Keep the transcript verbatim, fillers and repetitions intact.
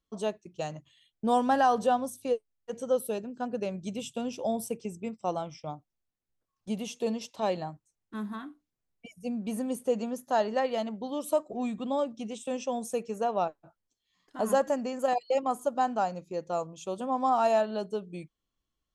alacaktık yani. Normal alacağımız fiyatı da söyledim. Kanka dedim gidiş dönüş on sekiz bin falan şu an. Gidiş dönüş Tayland. Aha. Bizim bizim istediğimiz tarihler yani bulursak uygunu gidiş dönüş on sekize var. Ha, Tamam. zaten Deniz ayarlayamazsa ben de aynı fiyata almış olacağım ama ayarladı büyük